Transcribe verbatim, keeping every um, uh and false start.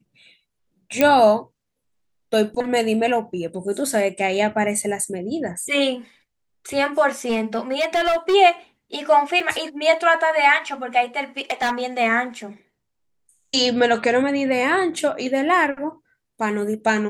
Yo estoy por medirme los pies, porque tú sabes que ahí aparecen las medidas. Sí, cien por ciento. Mídete los pies y confirma. Y mide tu hasta de ancho, porque ahí está el pie también de ancho. Y me lo quiero medir de ancho y de largo para no, para no